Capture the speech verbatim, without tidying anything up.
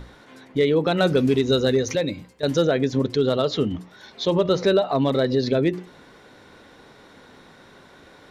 या युवकांना गंभीर इजा झाली असल्याने त्यांचा जागीच मृत्यू झाला असून सोबत असलेला अमर राजेश गावित